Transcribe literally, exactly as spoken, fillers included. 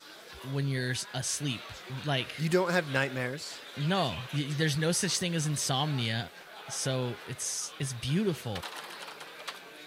when you're asleep. Like, you don't have nightmares? No. There's no such thing as insomnia. So it's it's beautiful.